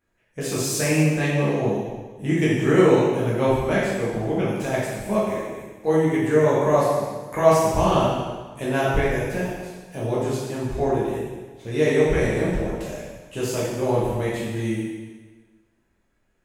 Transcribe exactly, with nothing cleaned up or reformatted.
It's the same thing with oil. You could drill in the Gulf of Mexico, but we're going to tax the fuck out of you. Or you could drill across, across the pond and not pay that tax, and we'll just import it in. So yeah, you'll pay an import tax, just like going from H E B